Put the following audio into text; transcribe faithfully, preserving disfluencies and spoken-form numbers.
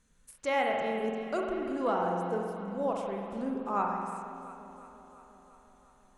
Stared at me with open blue eyes, those watery blue eyes.